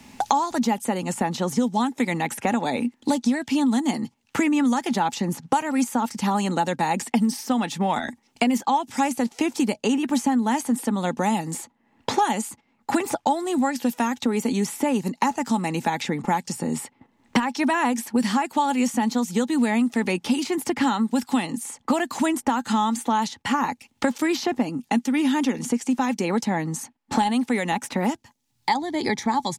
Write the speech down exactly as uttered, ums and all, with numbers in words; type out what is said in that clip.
All the jet-setting essentials you'll want for your next getaway, like European linen, premium luggage options, buttery soft Italian leather bags, and so much more. And is all priced at fifty to eighty percent less than similar brands. Plus, Quince only works with factories that use safe and ethical manufacturing practices. Pack your bags with high-quality essentials you'll be wearing for vacations to come with Quince. Go to quince.com slash pack for free shipping and three hundred sixty-five day returns. Planning for your next trip? Elevate your travel